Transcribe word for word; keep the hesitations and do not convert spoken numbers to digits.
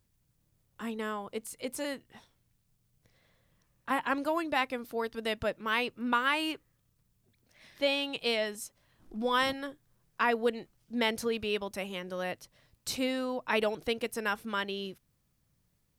I know. It's it's a I, I'm going back and forth with it, but my my thing is, one, I wouldn't mentally be able to handle it. Two, I don't think it's enough money